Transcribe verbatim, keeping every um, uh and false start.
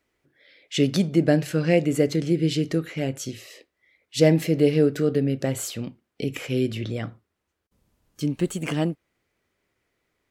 Je guide des bains de forêt et des ateliers végétaux créatifs. J'aime fédérer autour de mes passions et créer du lien. D'une petite graine